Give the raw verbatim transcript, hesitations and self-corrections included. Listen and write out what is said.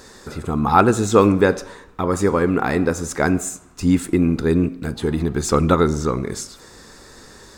Normaler Saisonwert, aber Sie räumen ein, dass es ganz tief innen drin natürlich eine besondere Saison ist.